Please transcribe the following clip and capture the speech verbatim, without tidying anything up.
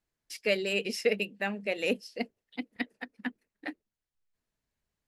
कलेश, एकदम कलेश।